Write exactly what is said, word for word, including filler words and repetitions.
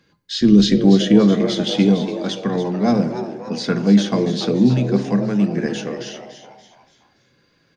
Si la situació de recessió és prolongada, els serveis solen ser l'única forma d'ingressos.